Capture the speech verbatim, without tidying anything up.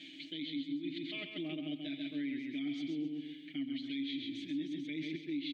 conversations. And we've talked a lot about that phrase, gospel conversations. And it's basically